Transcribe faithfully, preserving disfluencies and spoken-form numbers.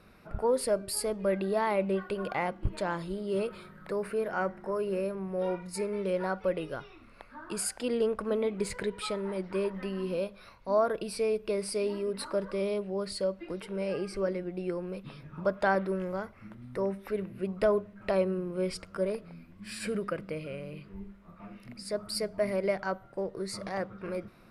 आपको सबसे बढ़िया एडिटिंग ऐप चाहिए तो फिर आपको ये मोबजिन लेना पड़ेगा। इसकी लिंक मैंने डिस्क्रिप्शन में दे दी है और इसे कैसे यूज़ करते हैं वो सब कुछ मैं इस वाले वीडियो में बता दूंगा। तो फिर विदाउट टाइम वेस्ट करे शुरू करते हैं। सबसे पहले आपको उस ऐप में